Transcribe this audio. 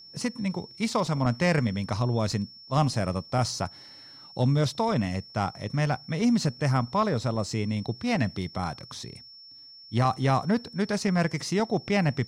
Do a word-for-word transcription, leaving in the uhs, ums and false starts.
sitten niin kuin iso semmoinen termi, minkä haluaisin lanseerata tässä, on myös toinen, että, että meillä, me ihmiset tehdään paljon sellaisia niin kuin pienempiä päätöksiä. Ja, ja nyt, nyt esimerkiksi joku pienempi